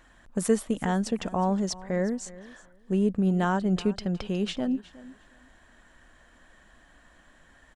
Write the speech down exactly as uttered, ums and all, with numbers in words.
Was this the answer to all his prayers? Lead me not into temptation?